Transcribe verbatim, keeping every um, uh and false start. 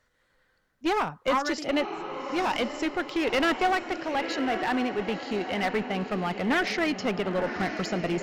Yeah, it's Already? just, and it's, yeah, it's super cute. And I feel like the collection, they've, I mean, it would be cute in everything from like a nursery to get a little print for somebody's